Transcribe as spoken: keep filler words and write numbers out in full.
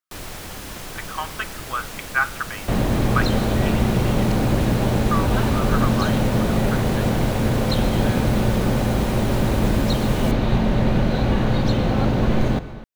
The conflict was exacerbated by